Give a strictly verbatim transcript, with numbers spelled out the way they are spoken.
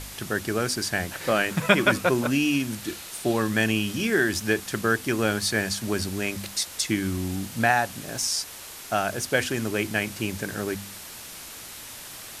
tuberculosis, Hank, but it was believed for many years that tuberculosis was linked to madness, uh, especially in the late nineteenth and early